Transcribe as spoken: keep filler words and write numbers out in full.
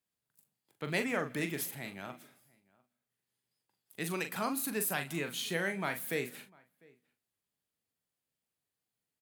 But maybe our biggest hang-up is when it comes to this idea of sharing my faith,